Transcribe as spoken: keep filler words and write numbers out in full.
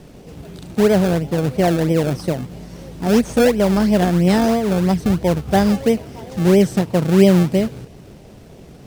de la arqueología de la liberación. Ahí fue lo más graneado, lo más importante de esa corriente